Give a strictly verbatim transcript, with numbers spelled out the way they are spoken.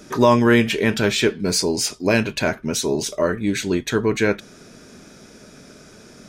Long-range anti-ship missiles, land attack missiles, are usually turbojet.